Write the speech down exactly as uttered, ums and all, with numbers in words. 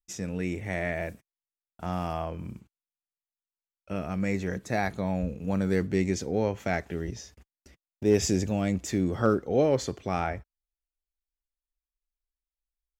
recently had um, a, a major attack on one of their biggest oil factories. This is going to hurt oil supply